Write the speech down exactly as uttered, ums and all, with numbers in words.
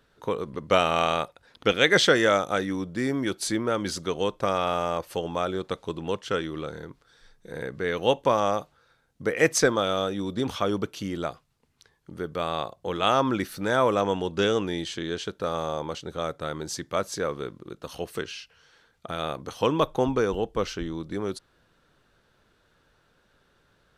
ברגע שהיהודים יוצאים מהמסגרות הפורמליות הקודמות שהיו להם, באירופה בעצם היהודים חיו בקהילה. ובעולם, לפני העולם המודרני, שיש את ה, מה שנקרא, את האמנסיפציה ואת החופש, בכל מקום באירופה שיהודים היו...